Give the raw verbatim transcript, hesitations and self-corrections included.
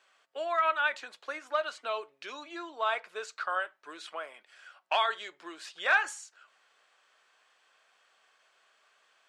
Or on iTunes, please let us know, do you like this current Bruce Wayne? Are you Bruce yes